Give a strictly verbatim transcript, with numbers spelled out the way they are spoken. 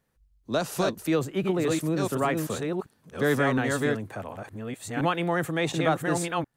Left foot feels equally as smooth as the right foot. Very, very nice feeling pedal. You want any more information about this?